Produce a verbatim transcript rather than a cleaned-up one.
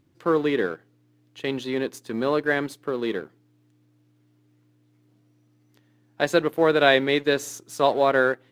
per liter. Change the units to milligrams per liter. I said before that I made this saltwater